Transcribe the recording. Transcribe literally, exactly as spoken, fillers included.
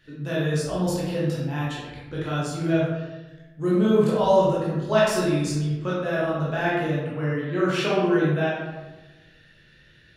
that is almost akin to magic, because you have removed all of the complexities and you put that on the back end where you're shouldering that